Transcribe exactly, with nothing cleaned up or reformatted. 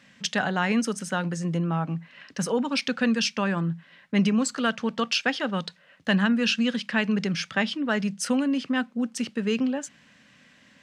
der allein sozusagen bis in den Magen. Das obere Stück können wir steuern. Wenn die Muskulatur dort schwächer wird, dann haben wir Schwierigkeiten mit dem Sprechen, weil die Zunge nicht mehr gut sich bewegen lässt.